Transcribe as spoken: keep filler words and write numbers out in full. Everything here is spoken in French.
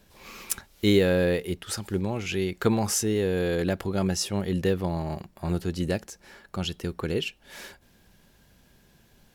Et, euh, et tout simplement, j'ai commencé euh, la programmation et le dev en, en autodidacte quand j'étais au collège.